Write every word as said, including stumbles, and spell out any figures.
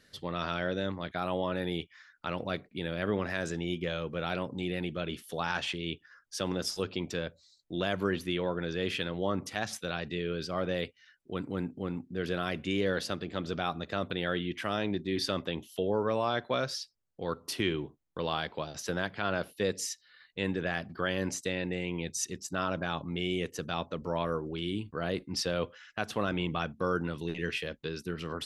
when I hire them. Like, I don't want any, I don't like, you know, everyone has an ego, but I don't need anybody flashy, someone that's looking to leverage the organization. And one test that I do is, are they, when, when, when there's an idea or something comes about in the company, are you trying to do something for ReliaQuest or to ReliaQuest? And that kind of fits into that grandstanding. It's, it's not about me, it's about the broader we, right? And so that's what I mean by burden of leadership, is there's a,